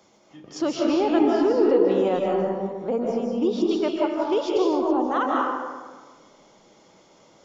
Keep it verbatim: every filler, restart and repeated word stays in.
zur schweren Sünde werden, wenn sie wichtige Verpflichtungen vernachlässigen.